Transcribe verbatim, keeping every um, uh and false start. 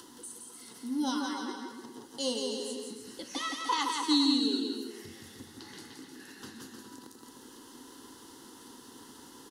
One is the backpack field.